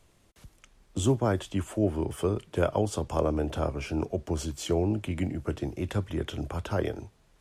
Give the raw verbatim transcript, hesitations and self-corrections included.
Soweit die Vorwürfe der außerparlamentarischen Opposition gegenüber den etablierten Parteien.